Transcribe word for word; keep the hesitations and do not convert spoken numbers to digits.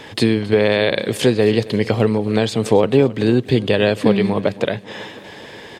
Du eh, friar ju jättemycket hormoner som får dig att bli piggare, får mm. dig att må bättre.